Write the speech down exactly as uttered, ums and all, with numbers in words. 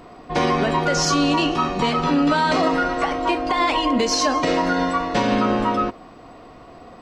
私に電話をかけたいんでしょ。